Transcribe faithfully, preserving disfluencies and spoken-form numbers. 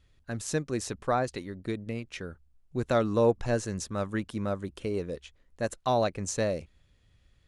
I'm simply surprised at your good nature. With our low peasants, Mavriki Mavrikeyevich, that's all I can say.